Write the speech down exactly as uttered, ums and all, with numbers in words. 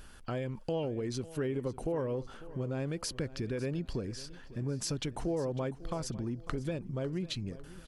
I am always afraid of a quarrel when I am expected at any place, and when such a quarrel might possibly prevent my reaching it.